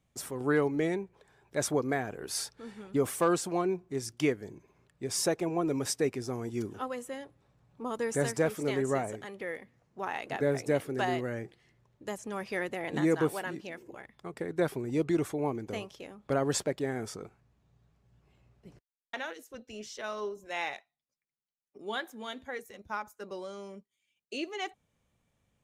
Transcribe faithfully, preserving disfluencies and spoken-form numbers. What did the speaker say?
For real men, that's what matters. Mm-hmm. Your first one is given. Your second one, the mistake is on you. Oh, is it? Well, there's that's circumstances definitely right. under why I got that's pregnant. That's definitely but right. That's nor here or there, and that's yeah, not what I'm here for. Okay, definitely. You're a beautiful woman, though. Thank you. But I respect your answer. I noticed with these shows that once one person pops the balloon, even if